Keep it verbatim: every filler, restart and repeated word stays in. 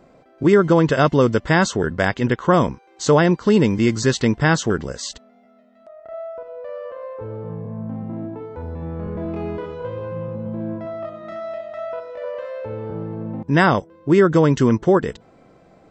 We are going to upload the password back into Chrome, so I am cleaning the existing password list. Now, we are going to import it.